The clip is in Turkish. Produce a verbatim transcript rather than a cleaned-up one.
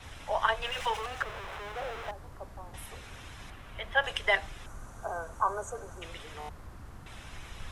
o annemin babamın kafasında özellikle kapansın. E tabii ki de e, anlaşabildiğim bir